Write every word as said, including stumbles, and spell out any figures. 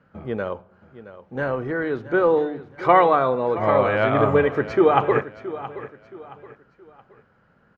you know, you know. Now here is Bill Carlisle and all the Carlisles. Oh, yeah. And you've been waiting for two hours. For two hours. For two hours.